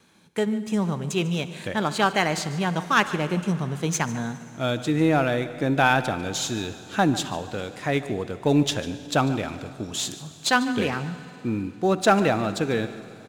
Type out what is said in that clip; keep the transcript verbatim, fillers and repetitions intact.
跟听众朋友们见面。那老师要带来什么样的话题来跟听众朋友们分享呢？呃，今天要来跟大家讲的是汉朝的开国的功臣张良的故事。张良，嗯，不过张良啊，这个人